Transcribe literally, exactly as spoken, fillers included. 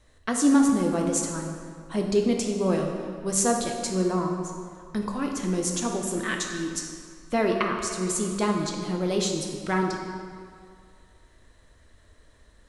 As you must know by this time, Her Dignity Royal was subject to alarms, and quite her most troublesome attribute, very apt to receive damage in her relations with Brandon.